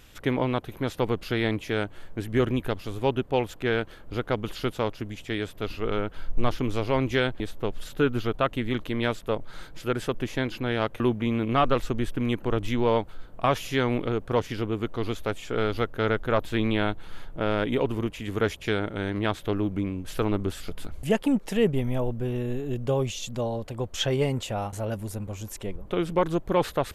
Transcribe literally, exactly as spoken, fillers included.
w tym o natychmiastowe przejęcie zbiornika przez Wody Polskie. Rzeka Bystrzyca oczywiście jest też w naszym zarządzie. Jest to wstyd, że takie wielkie miasto czterystotysięczne jak Lublin nadal sobie z tym nie poradziło, aż się prosi, żeby wykorzystać rzekę rekreacyjnie i odwrócić wreszcie miasto Lublin w stronę Bystrzycy. W jakim trybie miałoby dojść do tego przejęcia Zalewu Zębożyckiego? To jest bardzo prosta sprawa.